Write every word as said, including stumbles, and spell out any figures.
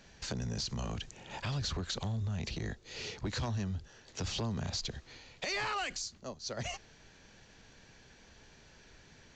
Often in this mode. Alex works all night here. We call him the Flow Master. Hey, Alex! Oh, sorry.